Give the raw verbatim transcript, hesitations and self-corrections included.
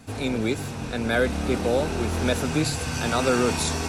in with and married people with Methodist and other roots.